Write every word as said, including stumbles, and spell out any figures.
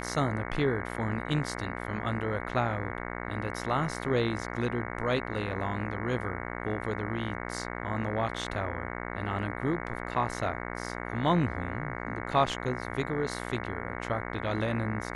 sun appeared for an instant from under a cloud, and its last rays glittered brightly along the river, over the reeds, on the watchtower, and on a group of Cossacks, among whom Lukashka's vigorous figure attracted Olenin's